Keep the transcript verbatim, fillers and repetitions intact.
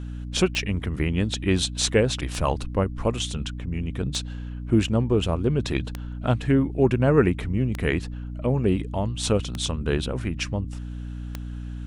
Such inconvenience is scarcely felt by Protestant communicants, whose numbers are limited and who ordinarily communicate only on certain Sundays of each month.